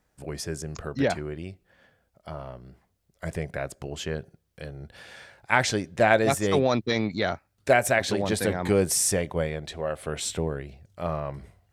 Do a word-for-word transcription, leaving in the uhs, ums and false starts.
voices in perpetuity. Yeah. Um, I think that's bullshit. And actually, that is that's a, the one thing. Yeah, that's actually just a I'm... good segue into our first story. Um,